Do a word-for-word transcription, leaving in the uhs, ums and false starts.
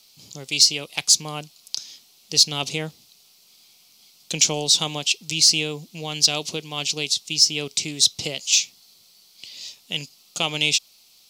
or V C O X mod. This knob here controls how much V C O one's output modulates V C O two's pitch. In combination